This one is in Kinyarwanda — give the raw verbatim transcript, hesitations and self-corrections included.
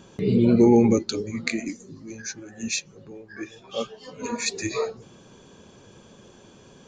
Nubwo bombe atomique ikubwe inshuro nyinshi nka bombe H, nayo ifite